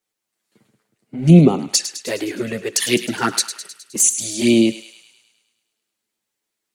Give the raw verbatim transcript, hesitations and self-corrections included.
Niemand, der die Höhle betreten hat, ist je